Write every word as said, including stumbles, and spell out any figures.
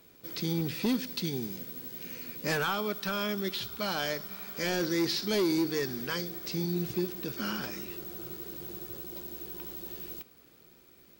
eighteen fifteen, and our time expired as a slave in nineteen fifty-five.